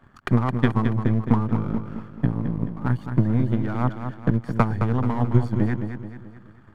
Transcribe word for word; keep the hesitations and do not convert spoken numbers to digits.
knaapje van, ik denk maar, uh, ja, acht, negen jaar en ik sta helemaal bezweet.